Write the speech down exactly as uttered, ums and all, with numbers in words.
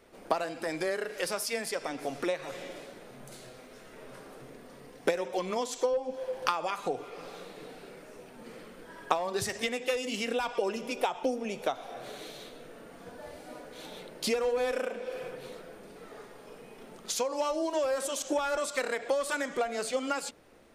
para entender esa ciencia tan compleja. Pero conozco abajo, a donde se tiene que dirigir la política pública. Quiero ver solo a uno de esos cuadros que reposan en planeación nacional